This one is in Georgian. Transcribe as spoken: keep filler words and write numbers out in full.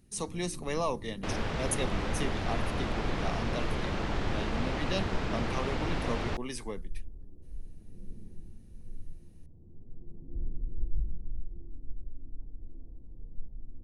მსოფლიოს ყველა ოკეანის დაწყებული ცივი არქტიკული და ანტარქტიკული რაიონებიდან დამთავრებული ტროპიკული ზღვებით.